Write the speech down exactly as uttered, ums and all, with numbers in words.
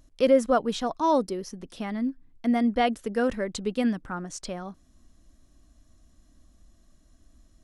"It is what we shall all do," said the canon, and then begged the goatherd to begin the promised tale.